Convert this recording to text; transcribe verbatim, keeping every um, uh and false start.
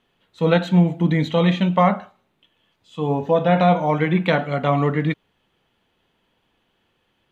So let's move to the installation part. So for that I've already cap uh, downloaded it.